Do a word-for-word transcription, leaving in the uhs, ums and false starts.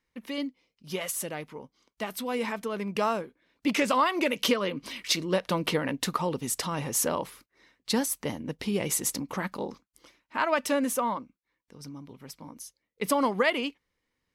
Finn? Yes, said April. That's why you have to let him go. Because I'm going to kill him. She leapt on Kieran and took hold of his tie herself. Just then the P A system crackled. How do I turn this on? There was a mumbled response. It's on already.